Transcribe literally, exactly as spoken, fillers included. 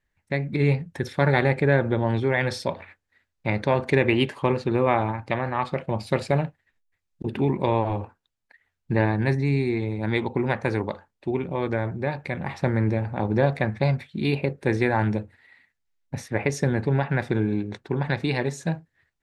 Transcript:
محتاج إيه تتفرج عليها كده بمنظور عين الصقر، يعني تقعد كده بعيد خالص اللي هو كمان عشر خمستاشر سنة وتقول آه ده الناس دي لما يبقى كلهم اعتذروا بقى تقول آه ده ده كان أحسن من ده، أو ده كان فاهم في إيه حتة زيادة عن ده. بس بحس إن طول ما إحنا في ال... طول ما إحنا فيها لسه